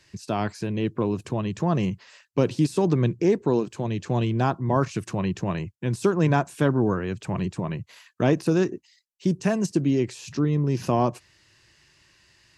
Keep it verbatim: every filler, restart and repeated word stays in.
stocks in April of twenty twenty, but he sold them in April of twenty twenty, not March of twenty twenty, and certainly not February of twenty twenty, right? So that he tends to be extremely thoughtful